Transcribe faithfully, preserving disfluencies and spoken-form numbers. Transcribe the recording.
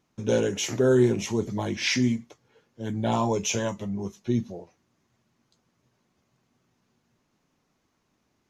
that experience with my sheep, and now it's happened with people.